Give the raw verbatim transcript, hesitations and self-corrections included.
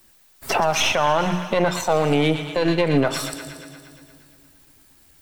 Tá Seán ina chónaí de limneach.